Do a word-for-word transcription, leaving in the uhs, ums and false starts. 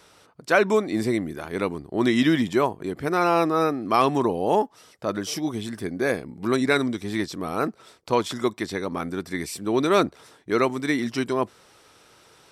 짧은 인생입니다. 여러분, 오늘 일요일이죠. 예, 편안한 마음으로 다들 쉬고 계실 텐데, 물론 일하는 분도 계시겠지만 더 즐겁게 제가 만들어 드리겠습니다. 오늘은 여러분들이 일주일 동안